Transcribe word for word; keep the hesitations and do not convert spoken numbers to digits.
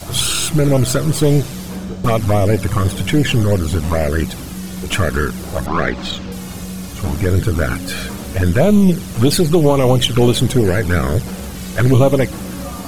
minimum sentencing does not violate the Constitution, nor does it violate the Charter of Rights. So we'll get into that. And then this is the one I want you to listen to right now. And we'll have an